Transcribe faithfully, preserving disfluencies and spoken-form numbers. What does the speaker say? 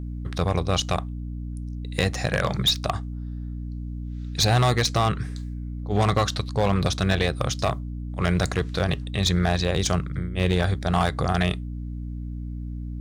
kryptovaluutasta Ethereumista. Ja sehän oikeastaan, kun vuonna kaksituhattakolmetoista neljätoista oli niitä kryptojen ensimmäisiä ison mediahypen aikoja, niin